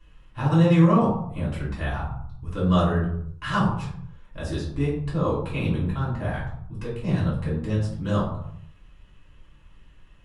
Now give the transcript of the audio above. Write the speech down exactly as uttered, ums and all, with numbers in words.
"Haven't any room," answered Tad, with a muttered "ouch" as his big toe came in contact with the can of condensed milk.